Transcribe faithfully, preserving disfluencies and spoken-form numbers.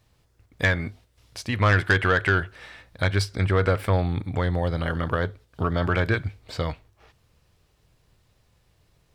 And Steve Miner's a great director. I just enjoyed that film way more than I remember I remembered I did. So